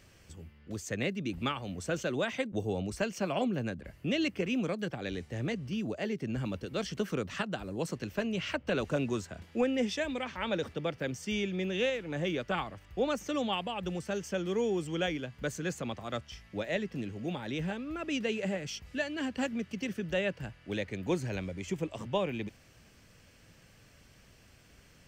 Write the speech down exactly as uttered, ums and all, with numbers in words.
والسنة دي بيجمعهم مسلسل واحد وهو مسلسل عملة نادرة. نيللي كريم ردت على الاتهامات دي وقالت إنها ما تقدرش تفرض حد على الوسط الفني حتى لو كان جوزها، وإن هشام راح عمل اختبار تمثيل من غير ما هي تعرف، ومثلوا مع بعض مسلسل روز وليلى بس لسه ما اتعرضش. وقالت إن الهجوم عليها ما بيضايقهاش لأنها اتهاجمت كتير في بداياتها، ولكن جوزها لما بيشوف الأخبار اللي